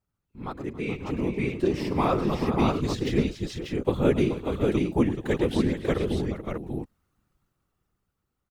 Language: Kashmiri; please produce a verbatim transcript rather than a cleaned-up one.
مگر بیٚیہِ جنوٗبی تہٕ شمال مغربی حصہٕ چھِ پہٲڑی پہٲڑی کُلۍ کٔٹِو سۭتۍ بھرپور۔